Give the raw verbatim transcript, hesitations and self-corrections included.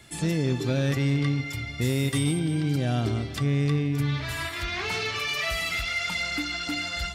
से भरी तेरी आंखें।